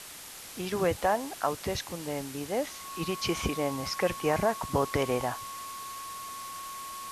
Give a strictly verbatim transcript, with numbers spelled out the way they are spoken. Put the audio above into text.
Hiruetan hauteskundeen bidez iritsi ziren ezkertiarrak boterera.